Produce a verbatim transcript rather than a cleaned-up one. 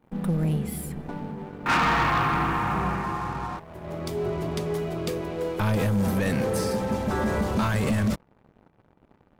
grace. I am Vince. I am